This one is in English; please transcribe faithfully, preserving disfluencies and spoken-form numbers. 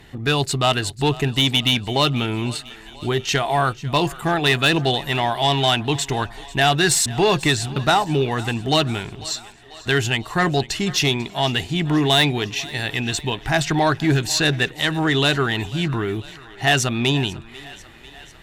built about his book and D V D Blood Moons, which uh, are both currently available in our online bookstore. Now, this book is about more than blood moons. There's an incredible teaching on the Hebrew language uh, in this book. Pastor Mark, you have said that every letter in Hebrew has a meaning.